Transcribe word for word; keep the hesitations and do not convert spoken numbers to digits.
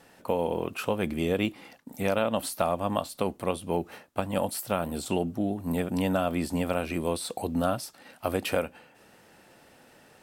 Ako človek viery, ja ráno vstávam a s tou prosbou: Pane, odstráň zlobu, nenávisť, nevraživosť od nás, a večer